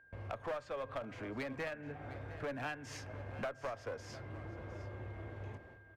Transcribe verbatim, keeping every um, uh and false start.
across our country. We intend to enhance that process.